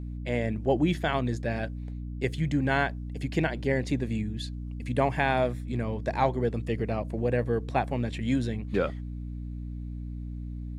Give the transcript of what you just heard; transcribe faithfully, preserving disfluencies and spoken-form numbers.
And what we found is that if you do not, if you cannot guarantee the views, if you don't have, you know, the algorithm figured out for whatever platform that you're using, yeah.